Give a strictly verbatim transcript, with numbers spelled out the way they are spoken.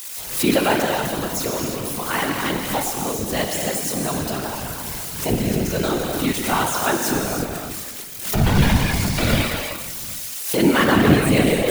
Viele weitere Informationen und vor allem einen kostenlosen Selbsttest zum Herunterladen. In diesem Sinne, viel Spaß beim Zuhören. In meiner Miniserie